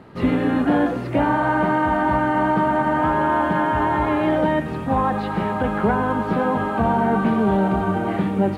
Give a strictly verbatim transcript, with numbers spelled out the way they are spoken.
To the sky, let's watch the ground so far below. Let's